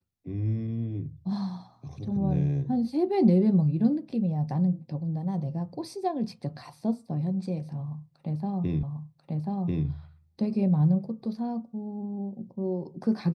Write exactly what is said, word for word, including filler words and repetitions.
음. 아 아 정말 그렇겠네. 한 세 배 네 배 막 이런 느낌이야. 나는 더군다나 내가 꽃시장을 직접 갔었어 현지에서. 그래서 음. 어 그래서 음. 되게 많은 꽃도 사고 그 그